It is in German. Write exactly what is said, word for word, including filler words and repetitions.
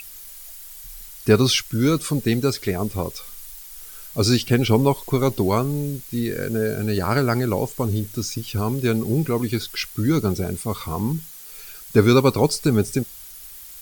der das spürt, von dem, der es gelernt hat. Also ich kenne schon noch Kuratoren, die eine, eine jahrelange Laufbahn hinter sich haben, die ein unglaubliches Gespür ganz einfach haben. Der wird aber trotzdem, wenn es dem